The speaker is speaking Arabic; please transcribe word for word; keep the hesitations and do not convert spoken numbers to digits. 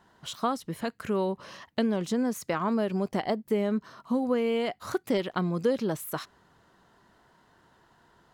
أشخاص بيفكروا أنه الجنس بعمر متقدم هو خطر أم مضر للصحة.